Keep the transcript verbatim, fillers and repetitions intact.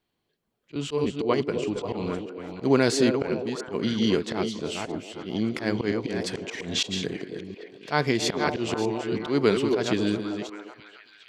就是说你读完一本书之后呢，如果那是一本有意义、有价值的书，你应该会变成全新的人。大家可以想嘛，就是说你读一本书，它其实